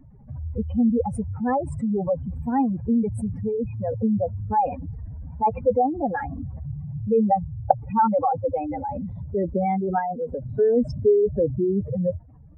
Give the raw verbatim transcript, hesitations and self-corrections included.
it can be a surprise to you what you find in that situation or in that friend. Like the dandelion. Linda, tell me about the dandelion. The dandelion is the first beautiful bead in the